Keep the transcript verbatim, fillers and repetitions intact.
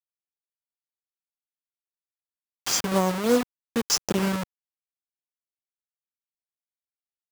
силовой экстрим